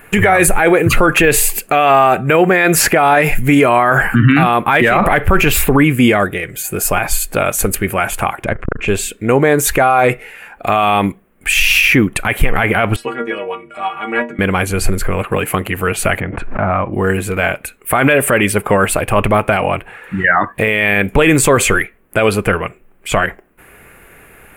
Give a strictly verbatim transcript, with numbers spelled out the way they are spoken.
You guys, I went and purchased uh, No Man's Sky V R. Mm-hmm. Um, I yeah. think I purchased three V R games this last uh, since we've last talked. I purchased No Man's Sky. Um, shoot, I can't. I, I was looking at the other one. Uh, I'm gonna have to minimize this, and it's gonna look really funky for a second. Uh, where is it at? Five Nights at Freddy's, of course. I talked about that one. Yeah. And Blade and Sorcery. That was the third one. Sorry.